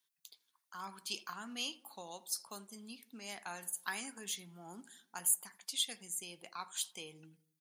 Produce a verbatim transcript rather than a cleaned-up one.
Auch die Armeekorps konnten nicht mehr als ein Regiment als taktische Reserve abstellen.